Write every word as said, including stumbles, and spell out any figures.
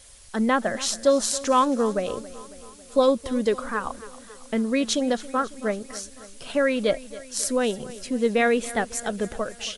Another, still stronger wave flowed through the crowd, and reaching the front ranks, carried it, swaying, to the very steps of the porch.